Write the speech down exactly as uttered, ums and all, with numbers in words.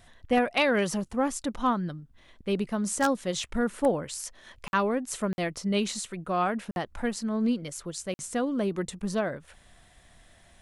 Their errors are thrust upon them. They become selfish perforce, cowards from their tenacious regard for that personal neatness which they so labor to preserve.